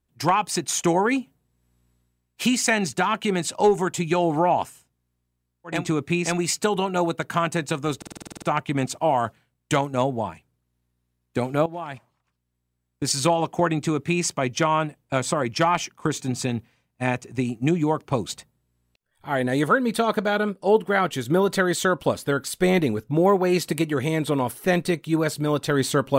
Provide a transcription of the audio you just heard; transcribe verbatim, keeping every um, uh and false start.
drops its story, he sends documents over to Yoel Roth into a piece, and we still don't know what the contents of those documents are. Don't know why. Don't know why. This is all according to a piece by John, uh, sorry, Josh Christensen at the New York Post. All right, now you've heard me talk about them. Old Grouch's military surplus. They're expanding with more ways to get your hands on authentic U S military surplus